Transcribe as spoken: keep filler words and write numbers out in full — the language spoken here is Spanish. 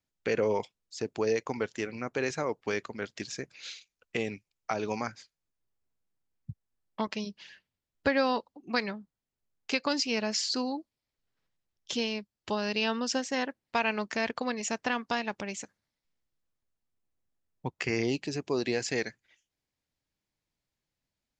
pero se puede convertir en una pereza o puede convertirse en algo más. Ok, pero bueno, ¿qué consideras tú que podríamos hacer para no quedar como en esa trampa de la pereza? Ok, ¿qué se podría hacer?